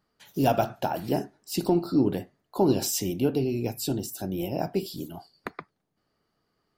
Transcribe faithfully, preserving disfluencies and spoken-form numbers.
La battaglia si conclude con l'assedio delle legazioni straniere a Pechino.